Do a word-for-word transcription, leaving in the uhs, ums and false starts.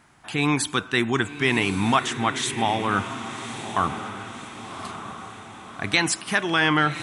Kings, but they would have been a much, much smaller army. Against Chedorlaomer,